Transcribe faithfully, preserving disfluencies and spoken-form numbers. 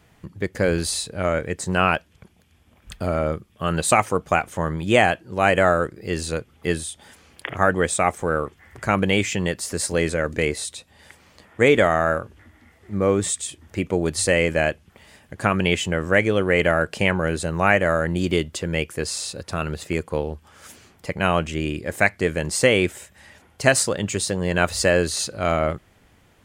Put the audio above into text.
because uh, it's not uh, on the software platform yet. LiDAR is a, is a hardware-software combination. It's this laser-based radar. Most people would say that a combination of regular radar, cameras, and LiDAR are needed to make this autonomous vehicle technology effective and safe. Tesla, interestingly enough, says uh,